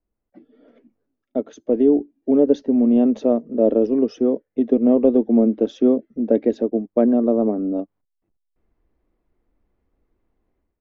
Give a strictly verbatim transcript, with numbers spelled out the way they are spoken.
Expediu una testimoniança de resolució i torneu la documentació de què s'acompanya la demanda.